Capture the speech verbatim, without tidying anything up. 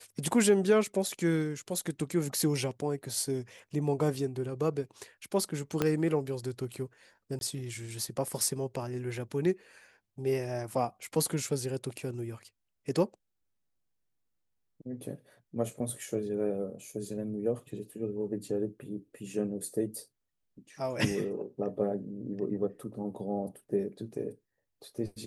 Et du coup, j'aime bien, je pense que, je pense que Tokyo, vu que c'est au Japon et que ce- les mangas viennent de là-bas, ben, je pense que je pourrais aimer l'ambiance de Tokyo, même si je ne sais pas forcément parler le japonais. Mais euh, voilà, je pense que je choisirais Tokyo à New York. Et toi? Ok. Moi, je pense que je choisirais, euh, je choisirais New York. J'ai toujours rêvé d'y aller depuis, depuis jeune au States. Du Ah ouais. coup, euh, là-bas, ils, voient ils voient tout en grand, tout est, tout est, tout est